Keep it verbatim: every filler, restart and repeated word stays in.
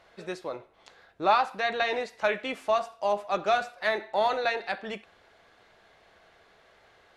is this one. Last deadline is thirty-first of August and online application